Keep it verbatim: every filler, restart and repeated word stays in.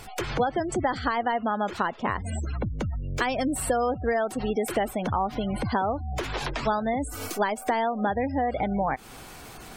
Welcome to the High Vibe Mama podcast. I am so thrilled to be discussing all things health, wellness, lifestyle, motherhood, and more.